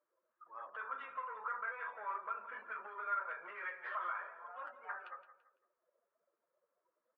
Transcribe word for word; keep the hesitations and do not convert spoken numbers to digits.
waaw te ku ci photo kat da ngay xool ban filtre moo gën a rafet nii rek di fa laxe